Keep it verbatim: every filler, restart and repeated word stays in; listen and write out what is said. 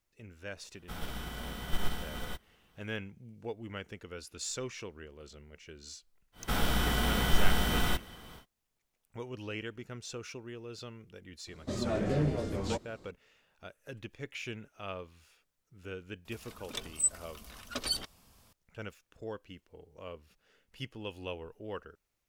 invested in it. And then what we might think of as the social realism, which is exactly what would later become social realism, that you'd see in like things like that, but uh, a depiction of the the difficulty of kind of poor people, of people of lower order.